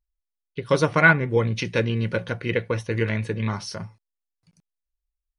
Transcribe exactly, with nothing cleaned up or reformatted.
Che cosa faranno i buoni cittadini per capire queste violenze di massa?